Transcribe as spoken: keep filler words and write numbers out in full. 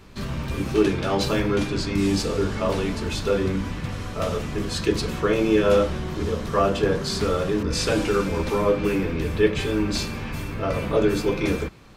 including Alzheimer's disease. Other colleagues are studying uh, schizophrenia. We have projects uh, in the center more broadly in the addictions. Uh, others looking at the